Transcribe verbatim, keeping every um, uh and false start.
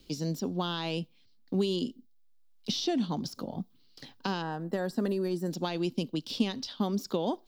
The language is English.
reasons why we should homeschool. Um, there are so many reasons why we think we can't homeschool.